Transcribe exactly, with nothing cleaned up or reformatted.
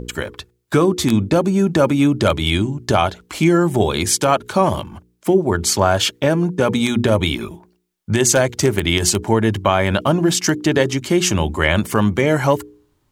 script. Go to www.purevoice.com forward slash MWW. This activity is supported by an unrestricted educational grant from Bear Health.